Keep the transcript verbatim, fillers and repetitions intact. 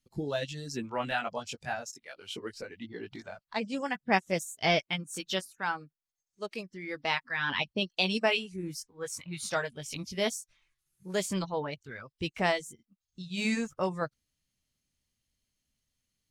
cool edges and run down a bunch of paths together. So we're excited to hear to do that. I do want to preface uh, and say, just from looking through your background, I think anybody who's listen, who started listening to this, listen the whole way through, because you've over